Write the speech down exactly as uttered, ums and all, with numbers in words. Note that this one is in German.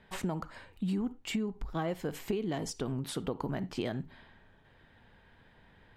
Hoffnung, YouTube-reife Fehlleistungen zu dokumentieren.